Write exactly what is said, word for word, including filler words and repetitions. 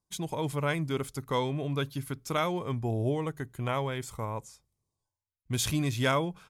nog overeind durft te komen omdat je vertrouwen een behoorlijke knauw heeft gehad. Misschien is jouw